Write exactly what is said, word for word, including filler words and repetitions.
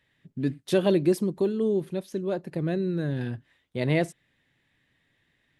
بتشغل الجسم كله، وفي نفس الوقت كمان آه، يعني هي